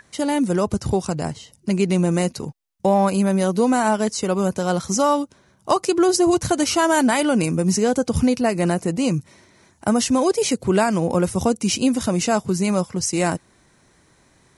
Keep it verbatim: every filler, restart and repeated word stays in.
שלהם ולא פתחו חדש, נגיד אם הם מתו, או אם הם ירדו מהארץ שלא במטרה לחזור, או קיבלו זהות חדשה מהניילונים במסגרת התוכנית להגנת עדים. המשמעות היא שכולנו, או לפחות תשעים וחמישה אחוז מהאוכלוסייה,